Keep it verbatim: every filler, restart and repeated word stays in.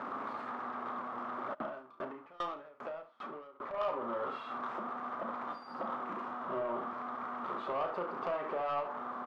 and determine if that's where the problem is. And so I took the tank out.